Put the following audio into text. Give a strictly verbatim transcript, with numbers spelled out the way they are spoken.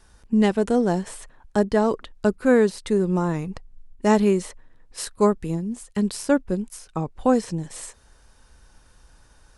Nevertheless, a doubt occurs to the mind, that is, scorpions and serpents are poisonous.